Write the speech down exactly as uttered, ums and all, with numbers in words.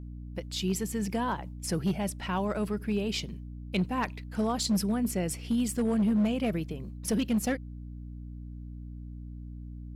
But Jesus is God, so he has power over creation. In fact, Colossians one says he's the one who made everything, so he can certainly